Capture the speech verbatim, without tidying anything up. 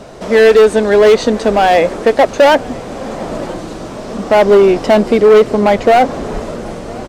Here it is in relation to my pickup truck. I'm probably ten feet away from my truck.